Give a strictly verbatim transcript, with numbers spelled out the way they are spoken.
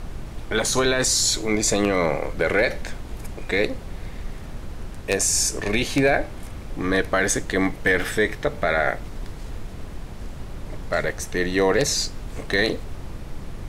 La suela es un diseño de red, ok. Es rígida, me parece que perfecta para para exteriores, ok.